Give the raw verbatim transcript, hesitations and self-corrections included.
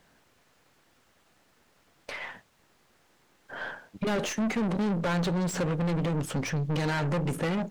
Ya çünkü bunun bence bunun sebebi ne biliyor musun? Çünkü genelde bize